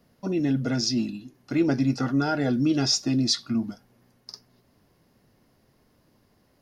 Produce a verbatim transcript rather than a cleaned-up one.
Nel Brasil, prima di ritornare al Minas Tênis Clube.